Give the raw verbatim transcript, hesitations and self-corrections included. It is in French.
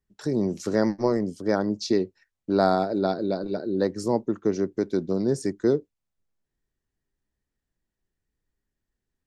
une, vraiment une vraie amitié. La, la, la, la- l'exemple que je peux te donner, c'est que